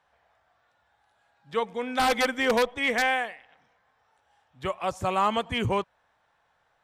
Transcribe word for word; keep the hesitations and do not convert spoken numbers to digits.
जो गुंडागिर्दी होती है, जो असलामती होती